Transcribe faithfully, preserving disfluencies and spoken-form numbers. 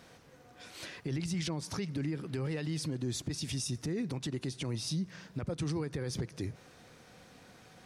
Et l'exigence stricte de, de réalisme et de spécificité dont il est question ici n'a pas toujours été respectée.